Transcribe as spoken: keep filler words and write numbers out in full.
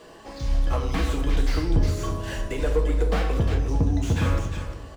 I'm messing with the truth. They never read the Bible in the news.